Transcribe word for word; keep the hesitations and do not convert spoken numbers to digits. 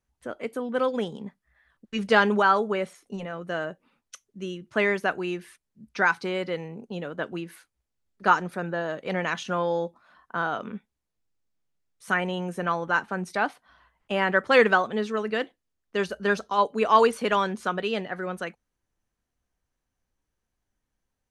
So it's a little lean. We've done well with, you know, the the players that we've drafted and, you know, that we've gotten from the international um, signings and all of that fun stuff. And our player development is really good. There's, there's all, we always hit on somebody and everyone's like,